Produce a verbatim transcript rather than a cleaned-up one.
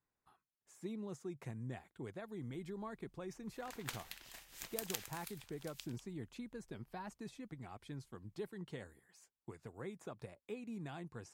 Seamlessly connect with every major marketplace and shopping cart. Schedule package pickups and see your cheapest and fastest shipping options from different carriers with rates up to eighty-nine percent